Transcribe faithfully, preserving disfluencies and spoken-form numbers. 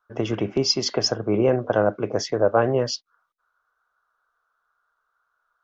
mateix orificis que servirien per a l'aplicació de banyes.